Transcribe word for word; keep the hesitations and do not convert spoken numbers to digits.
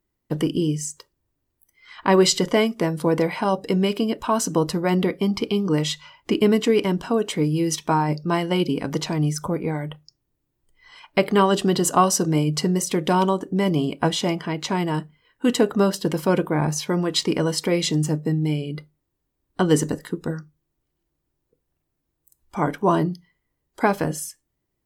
of the East. I wish to thank them for their help in making it possible to render into English the imagery and poetry used by My Lady of the Chinese Courtyard. Acknowledgement is also made to Mister Donald Meny of Shanghai, China, who took most of the photographs from which the illustrations have been made. Elizabeth Cooper. Part one. Preface.